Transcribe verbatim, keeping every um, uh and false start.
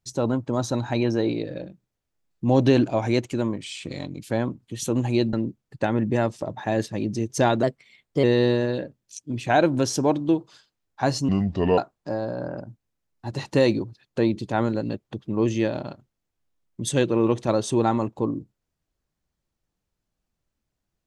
استخدمت مثلا حاجه زي موديل او حاجات كده، مش يعني فاهم، استخدمت حاجات جدا تتعامل بيها في ابحاث، حاجات زي تساعدك. آه، مش عارف، بس برضو حاسس ان انت لا آه، هتحتاجه هتحتاج تتعامل، لان التكنولوجيا مسيطرة دلوقتي على سوق العمل كله.